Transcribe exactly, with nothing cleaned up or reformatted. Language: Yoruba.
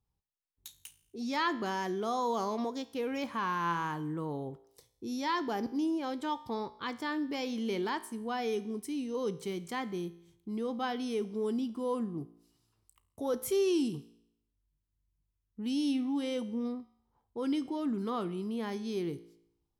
Ìyá àgbà àlọ́ o, àwọn ọmọ kékeré àlọ́. Ìyá àgbà ní ọjọ́ kan, ajá ń gbẹ́ ilẹ̀ láti wá eegun tí yóò jẹ jáde ni ó bá rí eegun onígóòlù. Kò tíì rí irú eegun onígóòlù náà rí ní ayé rẹ̀.